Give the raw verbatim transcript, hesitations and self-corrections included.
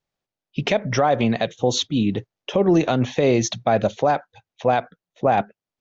He kept driving at full speed, totally unfazed by the flap, flap, flap.